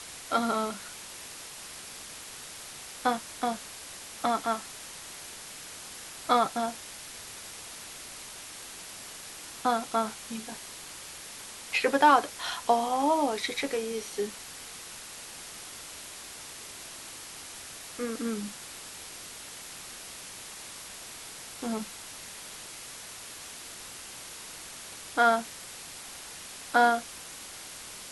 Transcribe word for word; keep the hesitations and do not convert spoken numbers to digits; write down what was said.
嗯嗯。嗯嗯，嗯嗯。嗯嗯。嗯嗯，明白。吃不到的，哦，是这个意思。嗯嗯。嗯。嗯。嗯。